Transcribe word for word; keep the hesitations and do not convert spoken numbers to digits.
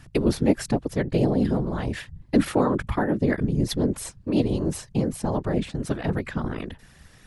It was mixed up with their daily home life and formed part of their amusements, meetings, and celebrations of every kind.